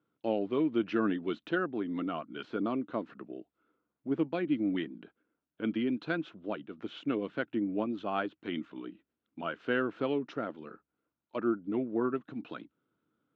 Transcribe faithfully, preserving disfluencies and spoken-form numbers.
Although the journey was terribly monotonous and uncomfortable, with a biting wind and the intense white of the snow affecting one's eyes painfully, my fair fellow traveler uttered no word of complaint.